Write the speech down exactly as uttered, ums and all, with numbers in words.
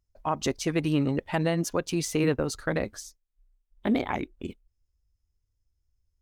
objectivity and independence. What do you say to those critics? I mean, I